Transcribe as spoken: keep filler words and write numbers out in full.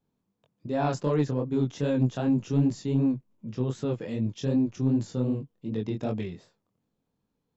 There are stories about Bill Chen, Chan Chun Sing Joseph, and Chen Chun Seng in the database.